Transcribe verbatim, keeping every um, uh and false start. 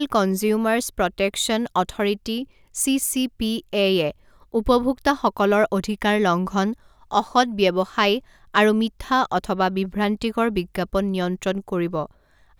consumers protection authority C C P A য়ে উপভোক্তাসকলৰ অধিকাৰ লংঘন, অসৎ ব্যৱসায় আৰু মিথ্যা অথবা বিভ্ৰান্তিকৰ বিজ্ঞাপন নিয়ন্ত্ৰণ কৰিব